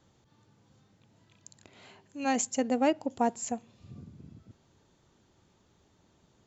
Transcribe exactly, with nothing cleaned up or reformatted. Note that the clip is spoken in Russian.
настя давай купаться